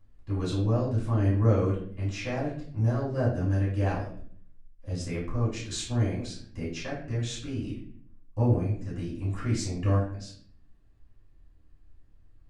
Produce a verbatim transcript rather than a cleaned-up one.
There was a well-defined road, and Shattuck now led them at a gallop. As they approached the springs, they checked their speed, owing to the increasing darkness.